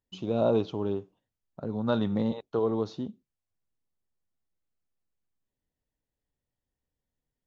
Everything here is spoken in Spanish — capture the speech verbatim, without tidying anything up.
curiosidades sobre algún alimento o algo así.